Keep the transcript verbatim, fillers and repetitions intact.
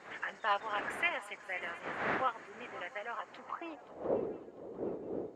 à ne pas avoir accès à cette valeur, et à pouvoir donner de la valeur à tout prix.